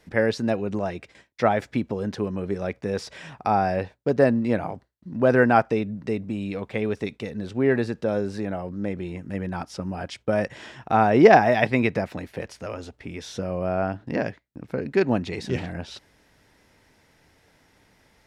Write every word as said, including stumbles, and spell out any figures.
comparison that would like drive people into a movie like this. Uh, but then, you know, whether or not they'd, they'd be okay with it getting as weird as it does, you know, maybe, maybe not so much, but, uh, yeah, I, I think it definitely fits though as a piece. So, uh, yeah, good one, Jason yeah. Harris.